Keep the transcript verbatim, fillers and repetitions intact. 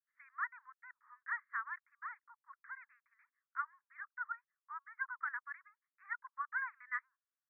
ସେମାନେ ମୋତେ ଭଙ୍ଗା ସାୱାର ଥିବା ଏକ କୋଠରୀ ଦେଇଥିଲେ ଆଉ ମୁଁ ବିରକ୍ତ ହୋଇ ଅଭିଯୋଗ କଲା ପରେ ବି ଏହାକୁ ବଦଳାଇଲେ ନାହିଁ।